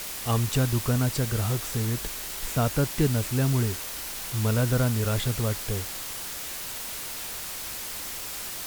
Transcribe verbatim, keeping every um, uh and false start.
आमच्या दुकानाच्या ग्राहक सेवेत सातत्य नसल्यामुळे मला जरा निराशाच वाटतंय.